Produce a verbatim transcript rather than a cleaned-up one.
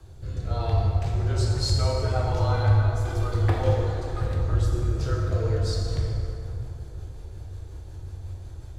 Uh, we're just stoked to have a line that's running forward, firstly the turf colors.